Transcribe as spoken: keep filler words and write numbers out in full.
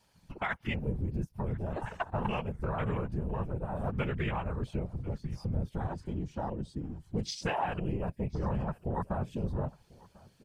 I can't believe we just played that. I love it, though. I really do love it. I, I better be on every show for next semester. Asking you shall receive. Which, sadly, I think we only have four or five shows left.